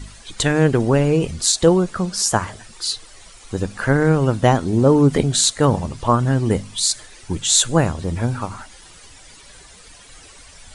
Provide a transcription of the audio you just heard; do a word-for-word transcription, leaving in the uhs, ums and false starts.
He turned away in stoical silence, with a curl of that loathing scorn upon her lips which swelled in her heart.